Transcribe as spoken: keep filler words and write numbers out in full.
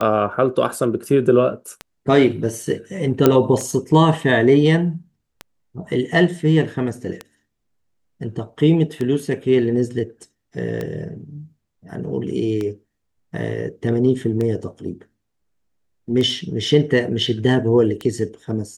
آه حالته احسن بكتير دلوقتي. طيب بس انت لو بصيت لها فعليا، الألف هي الخمس تلاف، انت قيمة فلوسك هي اللي نزلت، آه هنقول ايه، آه تمانين في المية تقريبا. مش مش انت مش الذهب هو اللي كسب خمس